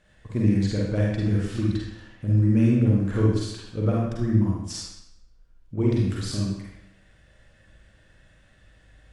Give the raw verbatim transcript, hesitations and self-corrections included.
Canoes got back to their fleet and remained on the coast about three months, waiting for some